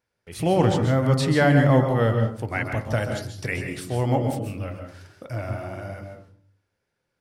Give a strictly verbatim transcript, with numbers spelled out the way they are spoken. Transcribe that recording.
Floris, uh, wat zie jij nu ook uh, voor mijn partij, dus de trainingsvormen of onder uh,